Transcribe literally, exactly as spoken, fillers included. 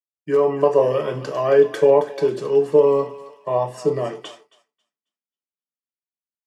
Your mother and I talked it over half the night.